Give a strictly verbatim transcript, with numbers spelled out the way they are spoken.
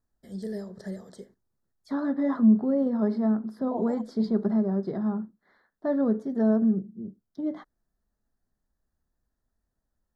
一类我不太了解。小耳配很贵，好像，虽然我也其实也不太了解哈，但是我记得，嗯，嗯因为它